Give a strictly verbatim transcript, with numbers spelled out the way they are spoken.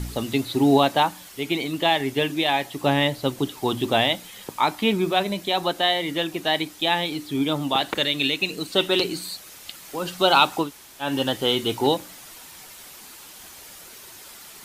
Something शुरू हुआ था, लेकिन इनका रिजल्ट भी आ चुका है, सब कुछ हो चुका है। आखिर विभाग ने क्या बताया, रिजल्ट की तारीख क्या है, इस वीडियो में हम बात करेंगे। लेकिन उससे पहले इस पोस्ट पर आपको ध्यान देना चाहिए। देखो